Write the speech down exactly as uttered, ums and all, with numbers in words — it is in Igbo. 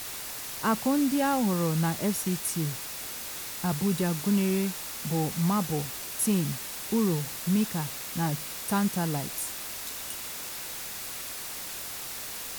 Akụ ndị a hụrụ na F C T Abuja gụnyere bụ Marble, Tin, Uro, Mica na Tantalite.